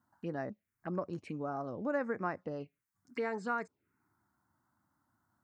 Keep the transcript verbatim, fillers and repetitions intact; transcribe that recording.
you know, I'm not eating well or whatever it might be. The anxiety